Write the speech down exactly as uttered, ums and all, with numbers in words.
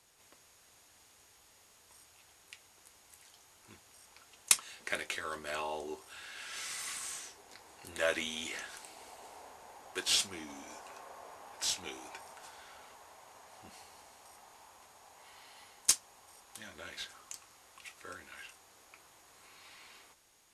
Kind of caramel, nutty, but smooth. It's smooth. Yeah, nice. Very nice.